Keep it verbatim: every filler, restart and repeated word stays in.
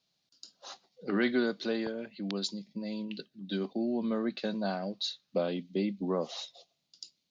A regular player, he was nicknamed the "All-American Out" by Babe Ruth.